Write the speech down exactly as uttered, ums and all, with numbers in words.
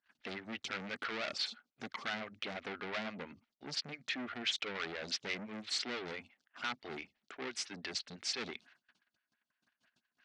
They returned the caress. The crowd gathered around them, listening to her story as they moved slowly, happily, towards the distant city.